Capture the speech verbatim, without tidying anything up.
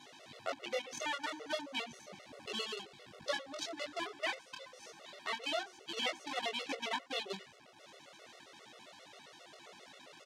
finalizado un mes y todo mucho mejor, gracias a Dios y gracias a la Virgen de la Feria.